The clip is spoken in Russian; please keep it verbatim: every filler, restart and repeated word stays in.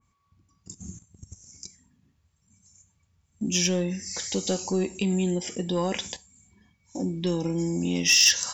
джой кто такой эминов эдуард дурмишханов